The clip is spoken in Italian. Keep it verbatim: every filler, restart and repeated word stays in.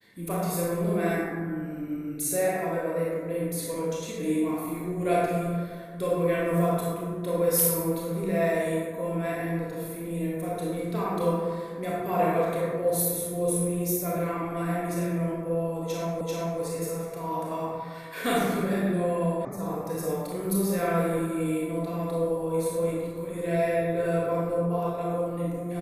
Infatti secondo me, mhmm, se aveva dei problemi psicologici prima, figurati dopo che hanno fatto tutto questo contro di lei, come è andato a finire. Infatti ogni tanto mi appare qualche post suo su Instagram e mi sembra un po', diciamo, diciamo così, esaltata a livello... Esatto, esatto. Non so se hai notato i suoi piccoli reel quando balla con i pugnali.